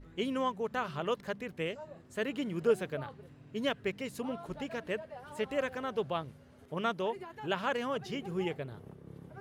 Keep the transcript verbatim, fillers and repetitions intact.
ᱤᱧ ᱱᱚᱣᱟ ᱜᱚᱴᱟ ᱦᱟᱞᱚᱛ ᱠᱷᱟᱹᱛᱤᱨ ᱛᱮ ᱥᱟᱹᱨᱤᱜᱤᱧ ᱩᱫᱟᱹᱥ ᱟᱠᱟᱱᱟ ᱾ ᱤᱧᱟᱹᱜ ᱯᱮᱠᱮᱡ ᱥᱩᱢᱩᱝ ᱠᱷᱩᱛᱤ ᱠᱟᱛᱮᱫ ᱥᱮᱴᱮᱨ ᱟᱠᱟᱱᱟ ᱫᱚ ᱵᱟᱝ, ᱚᱱᱟ ᱫᱚ ᱞᱟᱦᱟ ᱨᱮᱦᱚᱸ ᱡᱷᱤᱡ ᱦᱩᱭ ᱟᱠᱟᱱᱟ ᱾